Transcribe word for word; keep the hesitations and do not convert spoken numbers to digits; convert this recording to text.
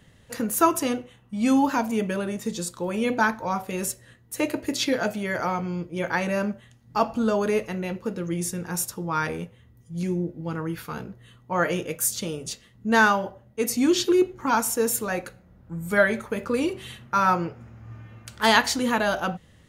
consultant, you have the ability to just go in your back office, take a picture of your um your item, upload it, and then put the reason as to why you want a refund or a exchange. Now, it's usually processed like very quickly. Um, I actually had a, a